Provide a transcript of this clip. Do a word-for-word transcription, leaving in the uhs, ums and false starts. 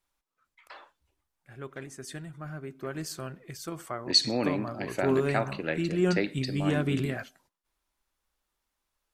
Las localizaciones más habituales son esófago, estómago, duodeno, ilion y vía biliar.